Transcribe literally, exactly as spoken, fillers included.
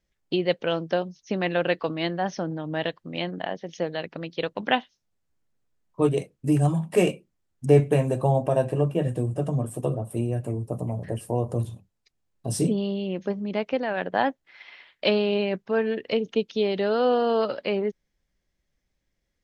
y de pronto si me lo recomiendas o no me recomiendas el celular que me quiero comprar. Oye, digamos que depende como para qué lo quieres. ¿Te gusta tomar fotografías? ¿Te gusta tomarte fotos? ¿Así? Sí, pues mira que la verdad, eh, por el que quiero es